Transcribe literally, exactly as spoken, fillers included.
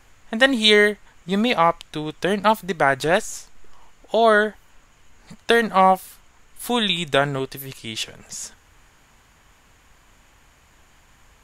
And then here, you may opt to turn off the badges or turn off fully the notifications.